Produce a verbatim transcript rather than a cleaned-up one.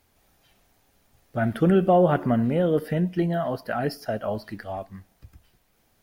Beim Tunnelbau hat man mehrere Findlinge aus der Eiszeit ausgegraben.